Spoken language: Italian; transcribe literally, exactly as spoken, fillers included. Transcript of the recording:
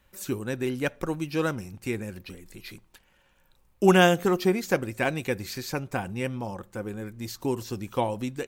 degli approvvigionamenti energetici. Una crocerista britannica di sessanta anni è morta venerdì scorso di Covid